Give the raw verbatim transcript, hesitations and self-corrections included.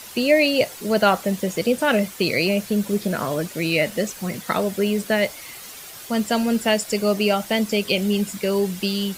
theory with authenticity, it's not a theory, I think we can all agree at this point probably, is that when someone says to go be authentic, it means go be